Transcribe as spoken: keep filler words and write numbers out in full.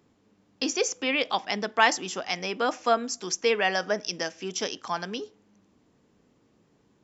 it's this spirit of enterprise which will enable firms to stay relevant in the future economy